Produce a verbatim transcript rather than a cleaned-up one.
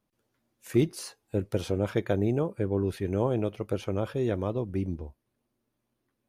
Fitz, el personaje canino, evolucionó en otro personaje llamado Bimbo.